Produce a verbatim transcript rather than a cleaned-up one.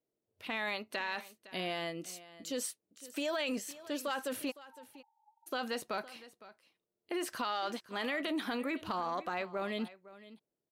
parent death, parent death and, and just, just feelings. feelings. There's lots of feelings. Love this book. Love this book. It is called, called Leonard and Hungry Paul by Ronan.